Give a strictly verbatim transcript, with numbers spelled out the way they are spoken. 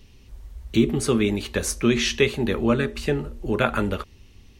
Ebenso wenig das Durchstechen der Ohrläppchen oder andere.